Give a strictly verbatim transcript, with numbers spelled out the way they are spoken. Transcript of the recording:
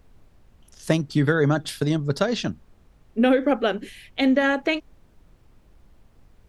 Thank you very much for the invitation. No problem. And uh, thank